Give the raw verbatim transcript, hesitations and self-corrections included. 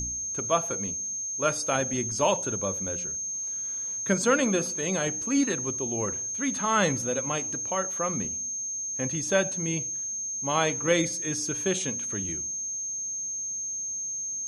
to buffet me, lest I be exalted above measure. Concerning this thing, I pleaded with the Lord three times that it might depart from me. And he said to me, my grace is sufficient for you,